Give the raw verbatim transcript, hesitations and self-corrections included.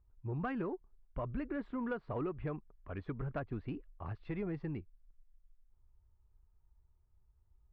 ముంబైలో public rest రూమ్ల సౌలభ్యం, పరిశుభ్రత చూసి ఆశ్చర్యం వేసింది.